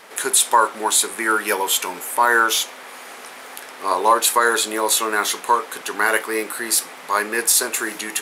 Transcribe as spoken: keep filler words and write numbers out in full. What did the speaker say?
could spark more severe Yellowstone fires. Uh, large fires in Yellowstone National Park could dramatically increase by mid-century due to